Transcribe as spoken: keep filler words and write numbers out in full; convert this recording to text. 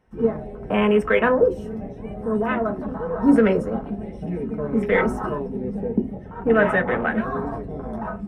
Yeah. And he's great on a leash. For a while. He's amazing. He's very sweet. He loves everyone.